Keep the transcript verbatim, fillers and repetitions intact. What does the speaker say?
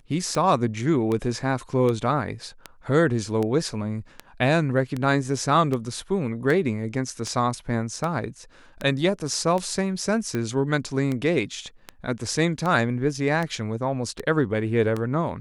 He saw the Jew with his half-closed eyes, heard his low whistling, and recognized the sound of the spoon grating against the saucepan's sides, and yet the self-same senses were mentally engaged, at the same time in busy action with almost everybody he had ever known.